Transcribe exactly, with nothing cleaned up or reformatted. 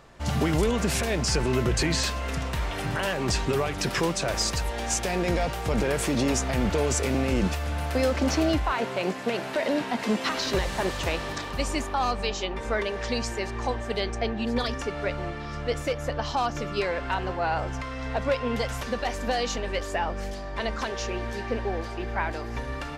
We will defend civil liberties and the right to protest. Standing up for the refugees and those in need. We will continue fighting to make Britain a compassionate country. This is our vision for an inclusive, confident and united Britain that sits at the heart of Europe and the world. A Britain that's the best version of itself and a country we can all be proud of.